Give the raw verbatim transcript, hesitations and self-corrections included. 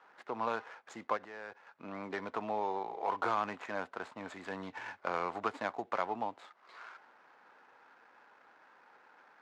V tomhle případě, dejme tomu, orgány činné v trestním řízení vůbec nějakou pravomoc?